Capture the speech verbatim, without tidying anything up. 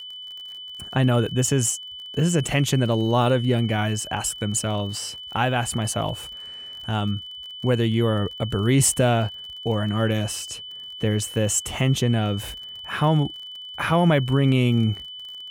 I know that this is this is a tension that a lot of young guys ask themselves. I've asked myself, um, whether you're a barista or an artist, there's this tension of how how am I bringing